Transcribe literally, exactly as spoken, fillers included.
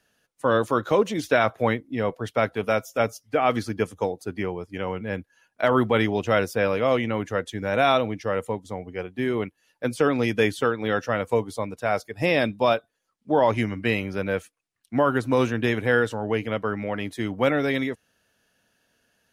for for a coaching staff point, you know, perspective, that's that's obviously difficult to deal with, you know, and, and everybody will try to say like, oh, you know, we try to tune that out and we try to focus on what we got to do. And and certainly they certainly are trying to focus on the task at hand, but we're all human beings. And if Marcus Mosher and David Harrison were waking up every morning to when are they going to get